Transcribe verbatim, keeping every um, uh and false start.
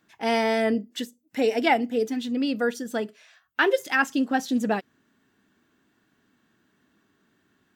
and just pay, again, pay attention to me versus like, I'm just asking questions about